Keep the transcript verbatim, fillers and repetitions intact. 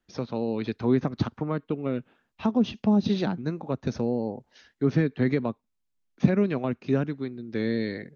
있어서 이제 더 이상 작품 활동을 하고 싶어 하시지 않는 것 같아서 요새 되게 막 새로운 영화를 기다리고 있는데